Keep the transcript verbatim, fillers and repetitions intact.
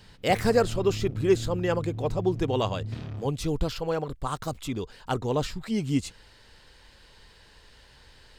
এক হাজার সদস্যের ভিড়ের সামনে আমাকে কথা বলতে বলা হয়। মঞ্চে ওঠার সময় আমার পা কাঁপছিল আর গলা শুকিয়ে গিয়েছিল।